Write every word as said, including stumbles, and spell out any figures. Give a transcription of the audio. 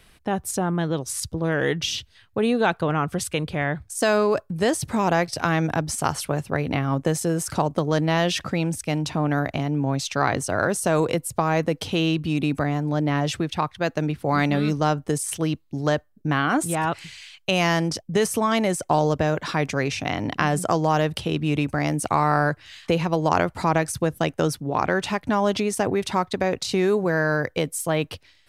That's uh, my little splurge. What do you got going on for skincare? So this product I'm obsessed with right now. This is called the Laneige Cream Skin Toner and Moisturizer. So it's by the K-beauty brand Laneige. We've talked about them before. Mm-hmm. I know you love the Sleep Lip mask. Yep. And this line is all about hydration, as a lot of K-beauty brands are. They have a lot of products with like those water technologies that we've talked about too, where it's like